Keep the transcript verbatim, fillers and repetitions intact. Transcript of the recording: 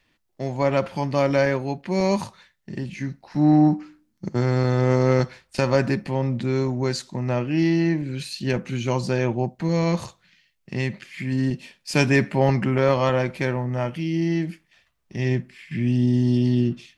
On va la prendre à l'aéroport et du coup, euh, ça va dépendre de où est-ce qu'on arrive, s'il y a plusieurs aéroports. Et puis, ça dépend de l'heure à laquelle on arrive. Et puis,